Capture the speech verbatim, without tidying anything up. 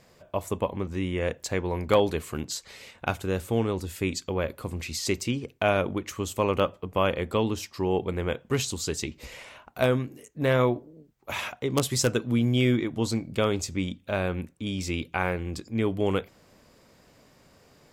off the bottom of the uh, table on goal difference after their four nil defeat away at Coventry City, uh, which was followed up by a goalless draw when they met Bristol City. Um, now, it must be said that we knew it wasn't going to be um, easy, and Neil Warnock